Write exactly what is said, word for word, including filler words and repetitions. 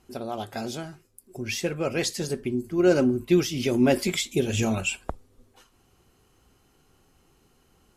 El centre de la casa conserva restes de pintura de motius geomètrics i rajoles.